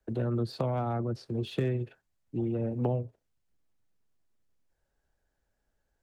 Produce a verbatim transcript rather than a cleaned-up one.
Dando só a água se mexer, e é bom.